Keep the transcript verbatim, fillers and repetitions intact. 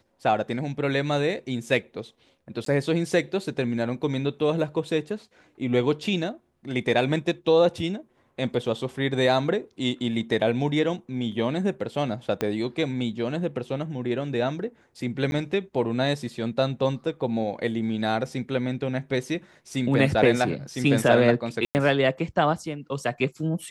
O sea, ahora tienes un problema de insectos. Entonces esos insectos se terminaron comiendo todas las cosechas y luego China, literalmente toda China, empezó a sufrir de hambre y, y literal murieron millones de personas. O sea, te digo que millones de personas murieron de hambre simplemente por una decisión tan tonta como eliminar simplemente una especie sin Una pensar en especie, las, sin sin pensar en las saber que- en consecuencias. realidad qué estaba haciendo, o sea, qué función